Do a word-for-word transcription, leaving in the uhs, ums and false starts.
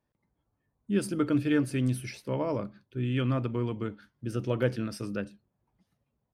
Если бы конференции не существовало, то ее надо было бы безотлагательно создать.